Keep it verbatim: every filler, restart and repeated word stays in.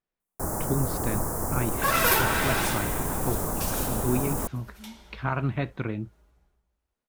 Twngsten, aich, athletau, ffowc, ddwyieithog, carnhedryn.